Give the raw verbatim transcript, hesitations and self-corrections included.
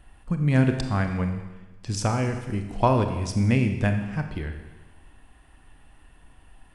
Point me out a time when desire for equality has made them happier.